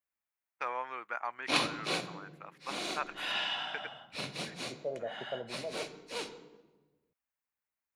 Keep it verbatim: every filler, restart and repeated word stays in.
Tamamdır. Ben Amerika arıyorum o zaman etrafta. Afrikalı da Afrikalı bulmaz mı?